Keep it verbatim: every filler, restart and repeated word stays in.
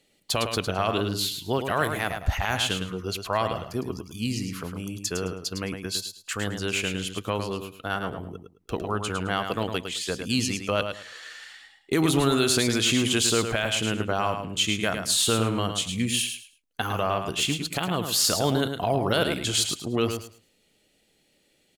talked about is, look, I already had a passion for this product. It was easy for me to to make this transition just because of, I don't want to put words in her mouth. I don't think she said easy, but it was one of those things that she was just so passionate about, and she got so much use out of that she was kind of selling it already, just with